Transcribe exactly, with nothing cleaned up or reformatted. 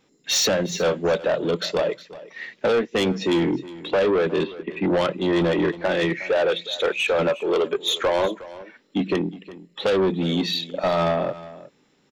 sense of what that looks like. Another thing to play with is if you want your, you know, your kind of your shadows to start showing up a little bit strong, you can play with these uh,